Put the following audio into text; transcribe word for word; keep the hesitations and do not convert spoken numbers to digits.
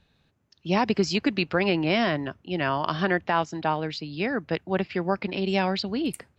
Yeah, because you could be bringing in, you know, one hundred thousand dollars a year, but what if you're working eighty hours a week?